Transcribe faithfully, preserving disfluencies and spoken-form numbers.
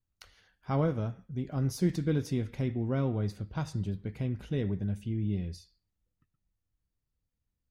However, the unsuitability of cable railways for passengers became clear within a few years.